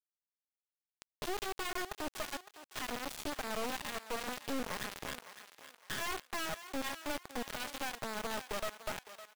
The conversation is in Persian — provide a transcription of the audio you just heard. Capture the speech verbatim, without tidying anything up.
تلاشی برای انجام این مهمه. هر فرد نظم کوتاه و آرام گرفتن.